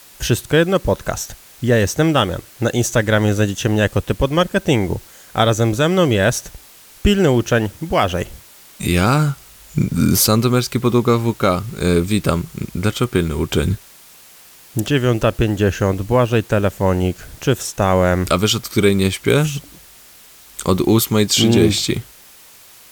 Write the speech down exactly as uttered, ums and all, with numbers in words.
Wszystko jedno podcast. Ja jestem Damian. Na Instagramie znajdziecie mnie jako typ od marketingu, a razem ze mną jest pilny uczeń Błażej. Ja? Sandomierski Podługa W K. Yy, witam. Dlaczego pilny uczeń? dziewiąta pięćdziesiąt, Błażej telefonik. Czy wstałem? A wiesz, od której nie śpię? Od ósmej trzydzieści.